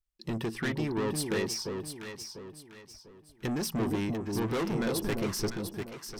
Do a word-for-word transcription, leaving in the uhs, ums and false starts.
into three D world space. In this movie, we'll build a mouse picking system